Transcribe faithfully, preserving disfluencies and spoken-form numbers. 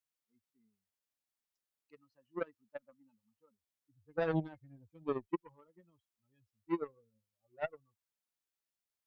este, que nos ayuda a disfrutar también a los mayores. Y que se cae una generación de chicos ahora que no, no habían sentido hablar o no